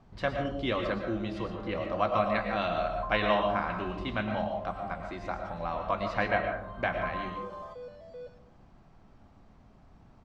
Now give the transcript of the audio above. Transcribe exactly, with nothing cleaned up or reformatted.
แชมพูเกี่ยวแชมพูมีส่วนเกี่ยวแต่ว่าตอนนี้เอ่อไปลองหาดูที่มันเหมาะกับหนังศีรษะของเราตอนนี้ใช้แบบแบบไหนอยู่